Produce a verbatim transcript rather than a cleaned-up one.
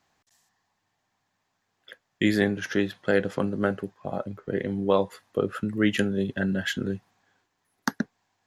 These industries played a fundamental part in creating wealth both regionally and nationally.